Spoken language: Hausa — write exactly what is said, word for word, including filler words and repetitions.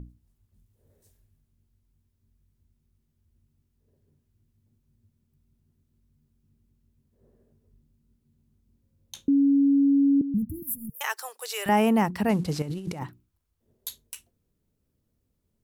Mutum zaune a kan kujera yana karanta jarida.